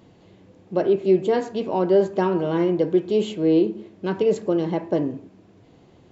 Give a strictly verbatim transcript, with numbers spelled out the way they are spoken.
but if you just give orders down the line the British way nothing's gonna happen